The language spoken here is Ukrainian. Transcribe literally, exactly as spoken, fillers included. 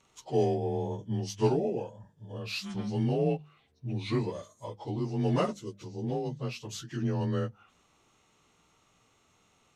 в кого ну, здорове, знаєш, то воно ну, живе. А коли воно мертве, то воно, знаєш, там скільки в нього не